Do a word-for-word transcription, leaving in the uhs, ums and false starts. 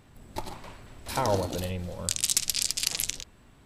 power weapon anymore.